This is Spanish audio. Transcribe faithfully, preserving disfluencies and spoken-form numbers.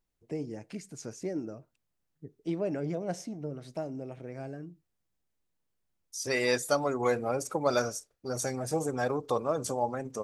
botella, ¿qué estás haciendo? Y bueno, y aún así no los dan, no los regalan. Sí, está muy bueno. Es como las, las animaciones de Naruto, ¿no? En su momento.